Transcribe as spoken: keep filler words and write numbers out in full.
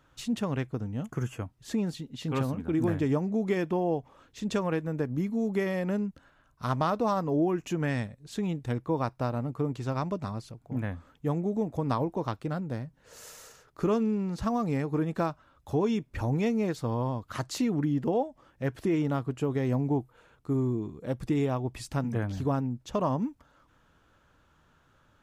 신청을 했거든요. 그렇죠. 승인 신청을. 그렇습니다. 그리고 네. 이제 영국에도 신청을 했는데 미국에는 아마도 한 오월쯤에 승인될 것 같다라는 그런 기사가 한번 나왔었고 네. 영국은 곧 나올 것 같긴 한데 그런 상황이에요. 그러니까 거의 병행해서 같이 우리도 에프디에이나 그쪽에 영국 그 에프디에이하고 비슷한 네네. 기관처럼